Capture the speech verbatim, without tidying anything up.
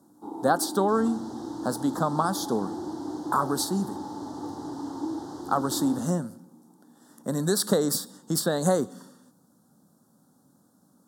That story has become my story. I receive it. I receive him. And in this case, he's saying, hey,